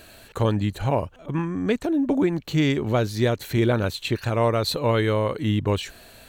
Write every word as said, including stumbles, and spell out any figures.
کاندیدها میتونین بگوین که وضعیت فعلا از چی قرار است؟ آیا ای باز